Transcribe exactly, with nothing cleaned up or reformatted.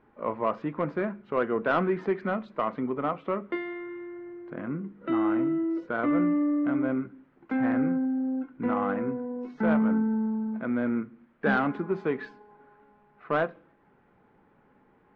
of our sequence here. So I go down these six notes, starting with an upstroke. ten, nine, seven, and then ten, nine, seven. And then down to the sixth fret,